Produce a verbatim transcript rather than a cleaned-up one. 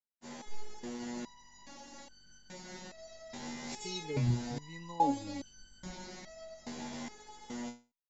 Стилем невиновный.